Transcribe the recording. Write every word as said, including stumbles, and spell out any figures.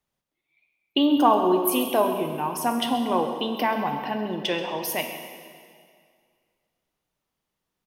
邊個會知道元朗深涌路邊間雲吞麵最好食